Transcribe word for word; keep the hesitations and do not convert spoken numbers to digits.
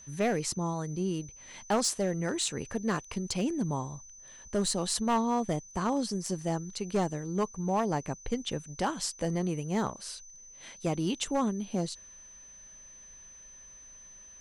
very small indeed, else their nursery could not contain them all, though so small that thousands of them together look more like a pinch of dust than anything else. Yet each one has